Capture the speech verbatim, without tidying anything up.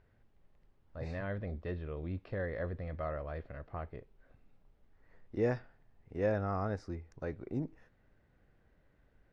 Like, now everything's digital. We carry everything about our life in our pocket. Yeah. Yeah, no, honestly. Like, in,